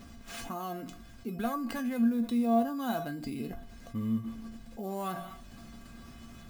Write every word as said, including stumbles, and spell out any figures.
Fan, ibland kanske jag vill ut och göra några äventyr. Mm. Och